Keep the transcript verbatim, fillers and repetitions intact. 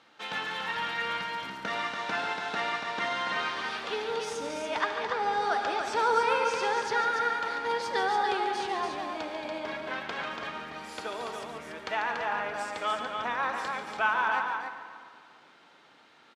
That life's gonna pass you by.